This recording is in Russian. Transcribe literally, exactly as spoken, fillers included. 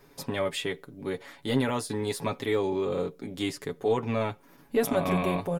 Меня вообще как бы... Я ни разу не смотрел гейское порно. Я смотрю а, гей-порно.